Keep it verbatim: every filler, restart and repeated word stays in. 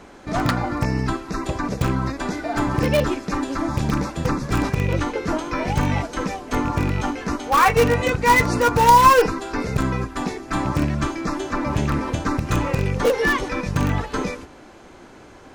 Why didn't you catch the ball?